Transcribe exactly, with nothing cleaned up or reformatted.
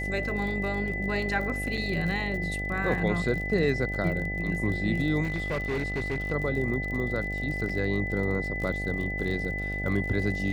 você vai tomando um banho, um banho de água fria, né? De, tipo, ah, não, com não. certeza, cara. Isso, Inclusive, isso. um dos fatores que eu sempre trabalhei muito com meus artistas, e aí entrando nessa parte da minha empresa, é uma empresa de